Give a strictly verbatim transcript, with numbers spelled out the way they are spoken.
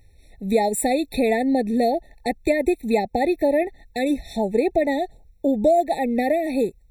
व्यावसायिक खेळांमधलं अत्याधिक व्यापारीकरण आणि हावरेपणा उबग आणणारं आहे.